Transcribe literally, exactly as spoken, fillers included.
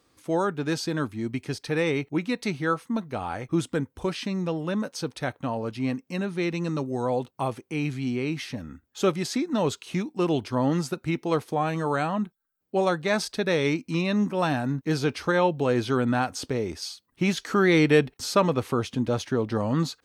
Forward to this interview because today we get to hear from a guy who's been pushing the limits of technology and innovating in the world of aviation. So have you seen those cute little drones that people are flying around? Well, our guest today, Ian Glenn, is a trailblazer in that space. He's created some of the first industrial drones,